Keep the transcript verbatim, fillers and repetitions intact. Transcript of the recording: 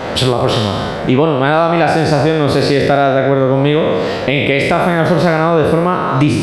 Esa es la próxima. Y bueno, me ha dado a mí la sensación, no sé si estarás de acuerdo conmigo, en que esta Final Four se ha ganado de forma distinta.